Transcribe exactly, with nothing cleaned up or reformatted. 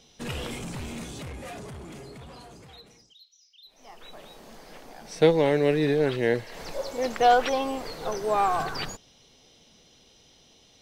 So Lauren, what are you doing here? We're building a wall.